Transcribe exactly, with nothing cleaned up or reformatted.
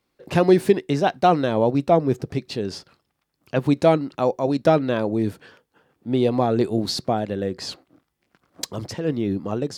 can we finish? Is that done now? Are we done with the pictures? Have we done? Are, are we done now with me and my little spider legs? I'm telling you, my legs